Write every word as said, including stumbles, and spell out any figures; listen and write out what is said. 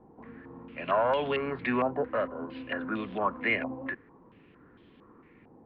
And always do unto others as we would want them to.